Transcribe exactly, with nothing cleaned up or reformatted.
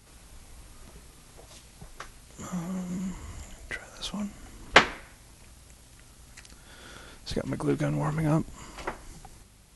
Um, try this one. Just got my glue gun warming up.